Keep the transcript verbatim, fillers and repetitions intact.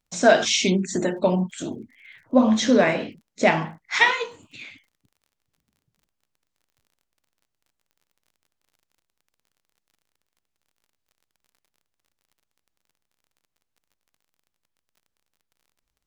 色裙子的公主望出来讲嗨。